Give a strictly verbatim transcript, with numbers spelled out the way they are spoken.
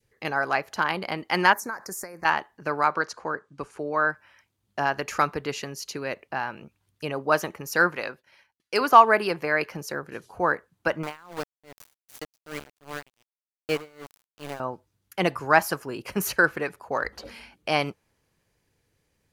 in our lifetime. And and that's not to say that the Roberts Court before uh, the Trump additions to it, um, you know, wasn't conservative. It was already a very conservative court, but now with this three majority, it is, you know, an aggressively conservative court. And